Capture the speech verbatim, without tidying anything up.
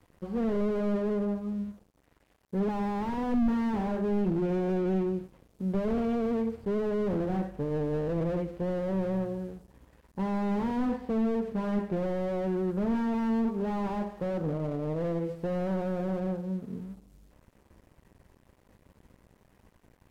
La mariée baisse la tête à ce fin qu'elle vend la connaisse.